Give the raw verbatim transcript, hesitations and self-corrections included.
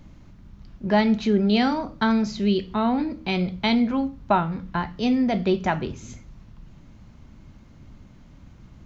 Gan Choo Neo, Ang Swee Aun and Andrew Phang are in the database.